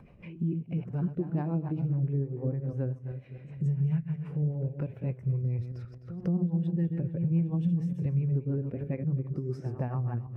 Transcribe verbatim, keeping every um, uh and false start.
И едва тогава бихме могли да говорим за, за някакво перфектно нещо. То не може да е перфектно. Ние можем да се стремим да бъде перфектно, докато го създаваме.